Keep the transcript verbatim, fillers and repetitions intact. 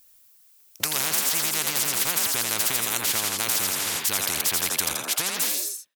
Du hast sie wieder diesen Fassbender-Film anschauen lassen, sagte ich zu Viktor. Stimmt's?